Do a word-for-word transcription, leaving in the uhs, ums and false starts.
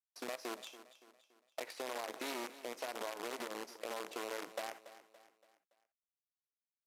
message external I D inside of our radios in order to relate back